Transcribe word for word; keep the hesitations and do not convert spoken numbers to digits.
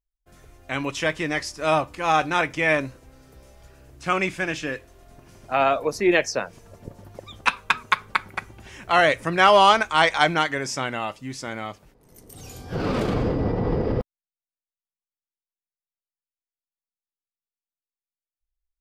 And we'll check you next. Oh, God, not again. Tony, finish it. Uh, we'll see you next time. All right, from now on, I, I'm not going to sign off. You sign off.